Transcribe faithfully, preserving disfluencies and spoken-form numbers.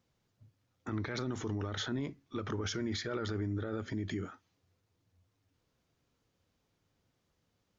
En cas de no formular-se-n'hi, l'aprovació inicial esdevindrà definitiva.